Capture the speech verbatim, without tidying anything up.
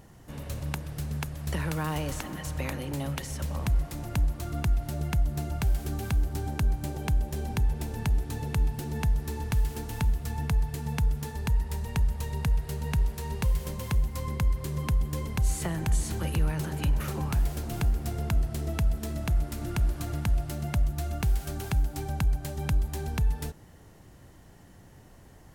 The horizon is barely noticeable. Sense what you are looking for.